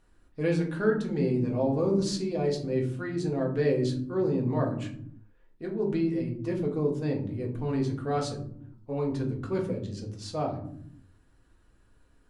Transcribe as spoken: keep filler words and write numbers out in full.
It has occurred to me that although the sea ice may freeze in our bays early in March, it will be a difficult thing to get ponies across it, owing to the cliff edges at the side.